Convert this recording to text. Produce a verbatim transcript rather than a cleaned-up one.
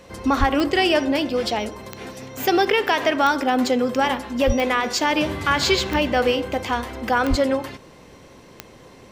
મહારુદ્ર યજ્ઞ યોજાયો. સમગ્ર કાતરવા ગ્રામજનો દ્વારા યજ્ઞના આચાર્ય આશીષભાઈ દવે તથા ગામજનો